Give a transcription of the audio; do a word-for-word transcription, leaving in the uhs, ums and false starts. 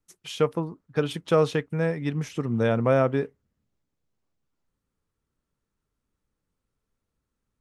shuffle karışık çal şekline girmiş durumda. Yani bayağı bir